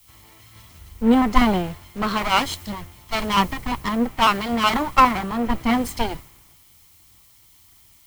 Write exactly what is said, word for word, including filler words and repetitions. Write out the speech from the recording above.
New Delhi, Maharashtra, Karnataka and Tamil Nadu are among the ten states.